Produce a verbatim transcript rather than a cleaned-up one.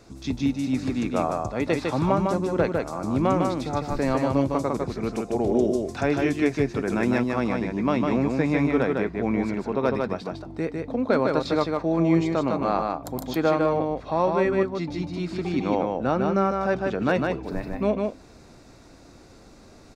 いちジーティースリー がだいたいさんまん着ぐらいかな、にまんなな、はっせんアマゾン価格でするところを体重計セットでなんやかんやでにまんよんせんえんぐらいで購入することができました。で、今回私が購入したのがこちらのファーウェイウォッチ ジーティースリー のランナータイプじゃない方ですねの